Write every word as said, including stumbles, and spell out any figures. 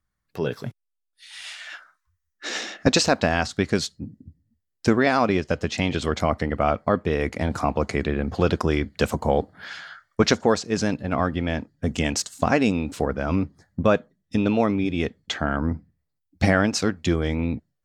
politically. I just have to ask, because the reality is that the changes we're talking about are big and complicated and politically difficult, which of course isn't an argument against fighting for them. But in the more immediate term, parents are doing